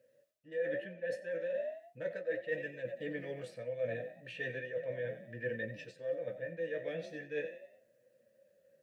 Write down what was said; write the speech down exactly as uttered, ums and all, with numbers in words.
Diğer bütün nesnelerde ne kadar kendinden emin olursan olan bir şeyleri yapamayabilirim endişesi vardı ama ben de yabancı dilde